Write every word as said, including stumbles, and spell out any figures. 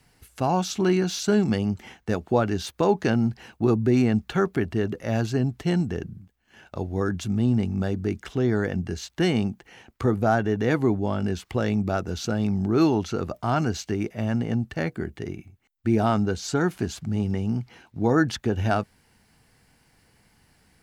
falsely assuming that what is spoken will be interpreted as intended. A word's meaning may be clear and distinct, provided everyone is playing by the same rules of honesty and integrity. Beyond the surface meaning, words could have